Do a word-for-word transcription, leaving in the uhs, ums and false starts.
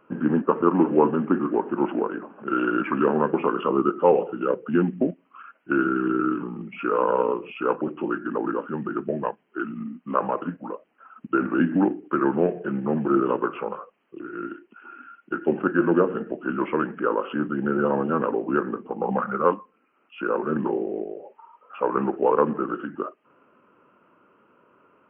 y tienen que hacerlo igualmente que cualquier usuario. Eh, eso ya es una cosa que se ha detectado hace ya tiempo. Eh, se, ha, se ha puesto de que la obligación de que ponga el, la matrícula del vehículo, pero no el nombre de la persona. Eh, entonces, ¿qué es lo que hacen? Porque ellos saben que a las siete y media de la mañana, los viernes, por norma general, se abren los, se abren los cuadrantes de cita.